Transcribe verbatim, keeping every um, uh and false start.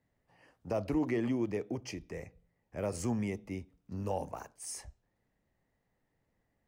da druge ljude učite razumjeti novac.